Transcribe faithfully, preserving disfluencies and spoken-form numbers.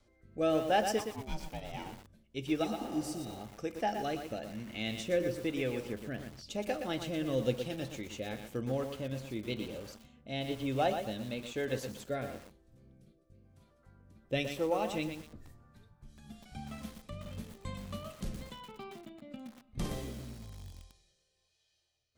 Well, that's it from us for now. If you like what you saw, click that like button and share this video with your friends. Check out my channel, The Chemistry Shack, for more chemistry videos, and if you like them, make sure to subscribe. Thanks for watching!